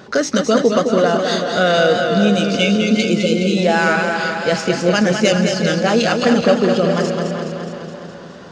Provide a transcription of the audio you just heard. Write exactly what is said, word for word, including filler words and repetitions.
Kasi na kwa kupakola uh, nini nini ezali ya ya Sephora na sia misu na ngai après na kwa kujwa masque